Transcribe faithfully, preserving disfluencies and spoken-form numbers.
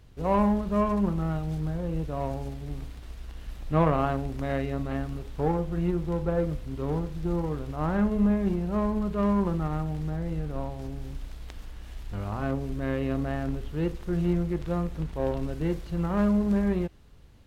Don't, don't, and I won't marry you at all. Nor I won't marry a man that's poor, for he'll go begging from door to door. And I won't marry you at all, at all, and I won't marry you at all. Nor I won't marry a man that's rich, for he'll get drunk and fall in the ditch. And I won't marry you.